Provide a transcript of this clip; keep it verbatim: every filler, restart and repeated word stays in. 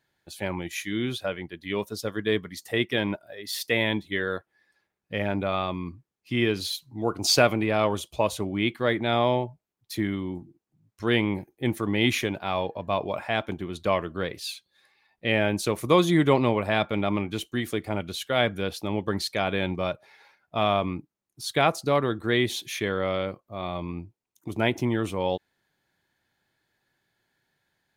his family's shoes, having to deal with this every day, but he's taken a stand here, and um, he is working seventy hours plus a week right now to bring information out about what happened to his daughter, Grace. And so for those of you who don't know what happened, I'm going to just briefly kind of describe this, and then we'll bring Scott in. But um, Scott's daughter, Grace Schara, um, was nineteen years old.